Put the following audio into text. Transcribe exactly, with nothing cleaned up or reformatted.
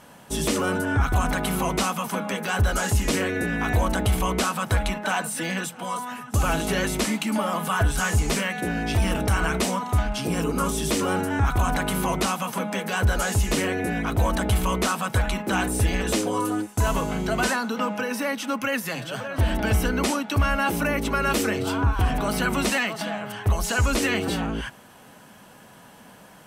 A conta que faltava foi pegada no iceberg. A conta que faltava tá quitada sem resposta. Vários jazz Bigman, vários Heisenberg. Dinheiro tá na conta, dinheiro não se explana. A conta que faltava foi pegada no iceberg. A conta que faltava tá quitada sem resposta. Tava trabalhando no presente, no presente. Pensando muito mais na frente, mais na frente. Conserva os dentes, conserva os dentes.